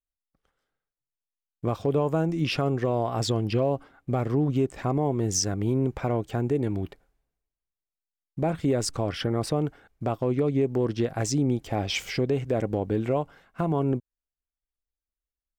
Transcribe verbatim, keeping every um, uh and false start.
و خداوند ایشان را از آنجا بر روی تمام زمین پراکنده نمود. برخی از کارشناسان بقایای برج عظیمی کشف شده در بابل را همان